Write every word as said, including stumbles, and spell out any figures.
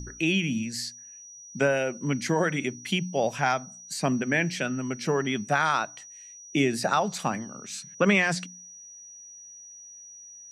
eighties, the majority of people have some dementia. The majority of that is Alzheimer's. Let me ask you,